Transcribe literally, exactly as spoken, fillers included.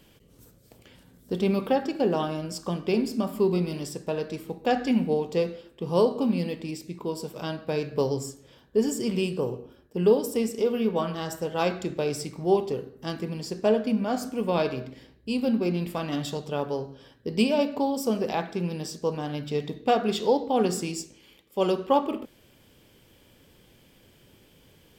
The Democratic Alliance condemns Mafube municipality for cutting water to whole communities because of unpaid bills. This is illegal. The law says everyone has the right to basic water, and the municipality must provide it, even when in financial trouble. The D I calls on the acting municipal manager to publish all policies, follow proper